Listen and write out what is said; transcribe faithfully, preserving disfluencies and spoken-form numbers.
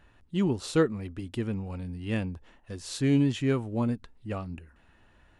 You will certainly be given one in the end, as soon as you have won it yonder.